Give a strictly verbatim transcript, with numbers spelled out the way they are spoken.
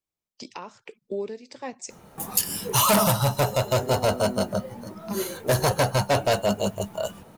Die acht oder die dreizehn?